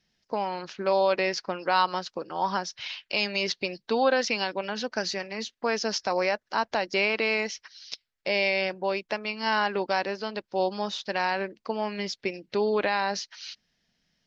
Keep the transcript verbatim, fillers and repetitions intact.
con flores, con ramas, con hojas, en mis pinturas y en algunas ocasiones pues hasta voy a, a talleres, eh, voy también a lugares donde puedo mostrar como mis pinturas